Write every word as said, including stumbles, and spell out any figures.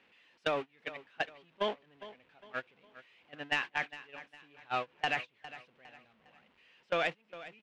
So you're going to cut people, and then you're going to cut marketing, and then that actually they don't see how that actually hurts the brand down the line. So I think so. I think